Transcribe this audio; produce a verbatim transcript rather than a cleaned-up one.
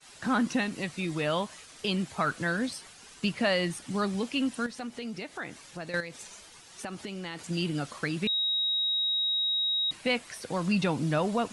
content, if you will, in partners, because we're looking for something different, whether it's something that's meeting a craving fix or we don't know what